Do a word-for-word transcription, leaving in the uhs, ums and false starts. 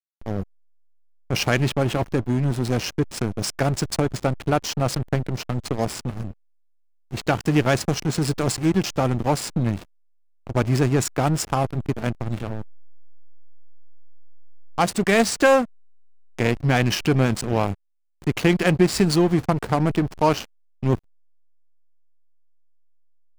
Wahrscheinlich, weil ich auf der Bühne so sehr schwitze. Das ganze Zeug ist dann klatschnass und fängt im Schrank zu rosten an. Ich dachte, die Reißverschlüsse sind aus Edelstahl und rosten nicht. Aber dieser hier ist ganz hart und geht einfach nicht auf. »Hast du Gäste?« gellt mir eine Stimme ins Ohr. Sie klingt ein bisschen so wie von Kermit dem Frosch, nur